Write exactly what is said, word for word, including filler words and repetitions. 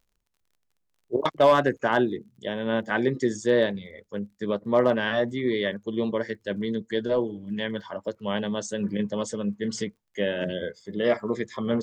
واحدة واحدة تتعلم. يعني أنا اتعلمت إزاي، يعني كنت بتمرن عادي، يعني كل يوم بروح التمرين وكده، ونعمل حركات معينة، مثلا اللي أنت مثلا تمسك آه، في اللي هي حروف الحمام